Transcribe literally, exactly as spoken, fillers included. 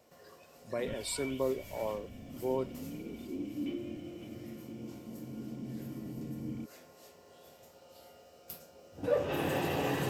by a symbol or word.